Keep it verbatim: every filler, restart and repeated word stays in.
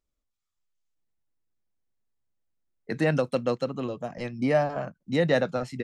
Itu yang dokter-dokter tuh loh Kak, yang dia dia diadaptasi